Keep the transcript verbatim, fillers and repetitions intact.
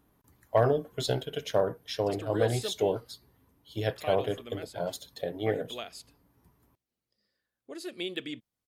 Arnold presented a chart showing how many storks he had counted in the past ten years. What does it mean to be